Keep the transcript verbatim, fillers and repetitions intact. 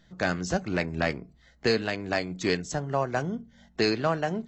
cảm giác lành lạnh, từ lành lạnh chuyển sang lo lắng, từ lo lắng